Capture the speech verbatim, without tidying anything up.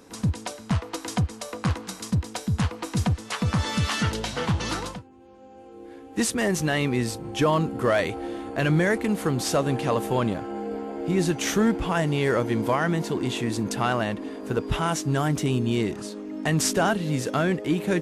This man's name is John Gray, an American from Southern California. He is a true pioneer of environmental issues in Thailand for the past nineteen years and started his own eco